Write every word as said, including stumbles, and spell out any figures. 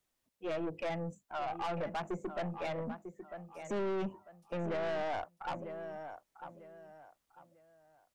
Yeah, you can uh, all the participants uh, can participant can see in the uh, the